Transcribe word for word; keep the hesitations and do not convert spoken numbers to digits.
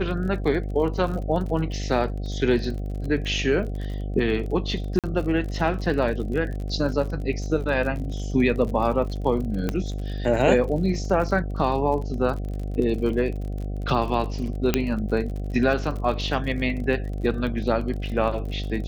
fırınına koyup ortalama on on iki saat sürecinde pişiyor. Ee, o çıktığında böyle tel tel ayrılıyor. İçine zaten ekstra herhangi bir su ya da baharat koymuyoruz. Ee, onu istersen kahvaltıda e, böyle kahvaltılıkların yanında, dilersen akşam yemeğinde yanına güzel bir pilav, işte